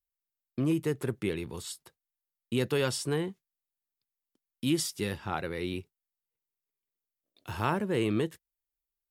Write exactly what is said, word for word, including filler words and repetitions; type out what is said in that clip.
Mějte trpělivost. Je to jasné? Jistě, Harvey. Harvey Met